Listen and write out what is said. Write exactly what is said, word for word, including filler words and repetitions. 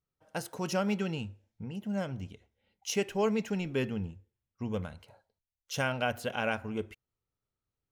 از کجا میدونی؟ میدونم دیگه. چطور میتونی بدونی؟ رو به من کرد. چند قطره عرق روی